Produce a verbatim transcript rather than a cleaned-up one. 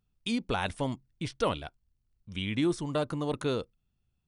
ഈ പ്ലാറ്റ്ഫോം ഇഷ്ടമല്ല. വീഡിയോസ് ഉണ്ടാക്കുന്നവർക്ക്